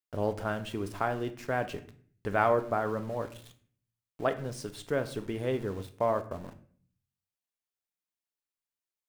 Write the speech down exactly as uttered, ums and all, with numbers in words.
At all times she was highly tragic, devoured by remorse. Lightness of stress or behavior was far from her.